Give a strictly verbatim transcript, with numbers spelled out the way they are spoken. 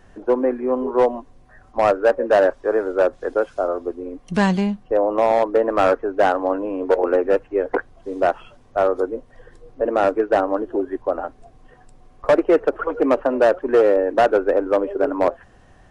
دو میلیون رو موظفیم در اختیار وزارت بهداشت قرار بدیم. بله. که اونا بین مراکز درمانی با اولویتی این بخش قرار دادیم بین مراکز درمانی توزیع کنن. کاری که اتفاقی که مثلا در طول بعد از الزامی شدن ماسک